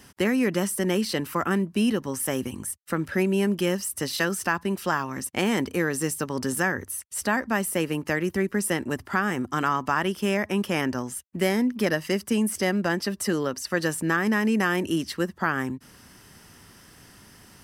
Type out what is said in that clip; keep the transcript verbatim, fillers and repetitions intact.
They're your destination for unbeatable savings, from premium gifts to show-stopping flowers and irresistible desserts. Start by saving thirty-three percent with Prime on all body care and candles. Then get a fifteen-stem bunch of tulips for just nine ninety-nine each with Prime.